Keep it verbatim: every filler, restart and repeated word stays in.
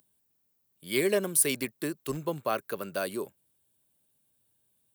ஏளனம் செய்திட்டுத் துன்பம் பார்க்க வந்தாயோ?